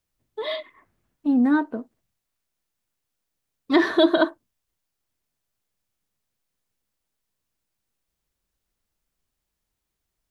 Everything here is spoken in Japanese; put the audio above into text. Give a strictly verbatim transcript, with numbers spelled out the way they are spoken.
いいなと。